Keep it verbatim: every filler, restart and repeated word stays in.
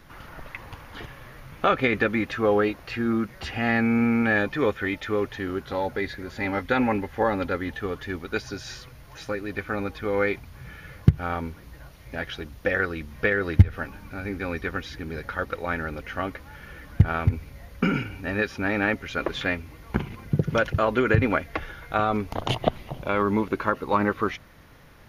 Okay, W two oh eight, two ten, uh, two oh three, two oh two, it's all basically the same. I've done one before on the W two oh two, but this is slightly different on the two oh eight. Um, actually barely, barely different. I think the only difference is going to be the carpet liner in the trunk. Um, and it's ninety-nine percent the same. But I'll do it anyway. Um, I remove the carpet liner first.